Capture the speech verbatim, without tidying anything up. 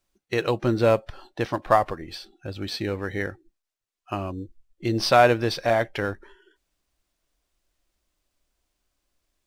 it opens up different properties, as we see over here. Um, inside of this actor,